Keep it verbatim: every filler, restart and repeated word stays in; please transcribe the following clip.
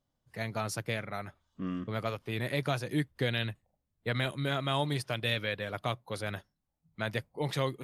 Ken kanssa kerran, mm. kun me katsottiin eka se ykkönen, ja me, me, mä omistan D V D:llä kakkosen. Mä en tiedä, onko se